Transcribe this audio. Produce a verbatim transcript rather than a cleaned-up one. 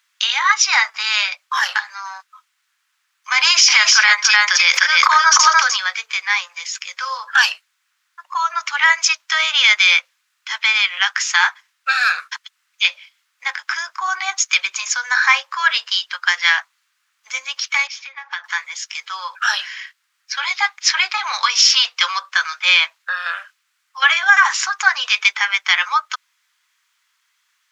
アジアで、はい、あのマレーシアトランジットで空港の外には出てないんですけど、はい、空港のトランジットエリアで食べれるラクサ、うん、でなんか空港のやつって別にそんなハイクオリティとかじゃ全然期待してなかったんですけど、はい、それだそれでも美味しいって思ったので、うん、これは外に出て食べたらもっと